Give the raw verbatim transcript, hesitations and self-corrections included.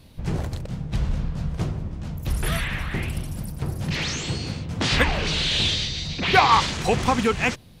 พบภาพยนตร์แอค